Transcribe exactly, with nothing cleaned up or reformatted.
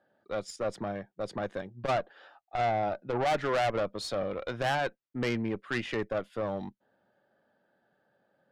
That's that's my that's my thing. But uh, the Roger Rabbit episode, that made me appreciate that film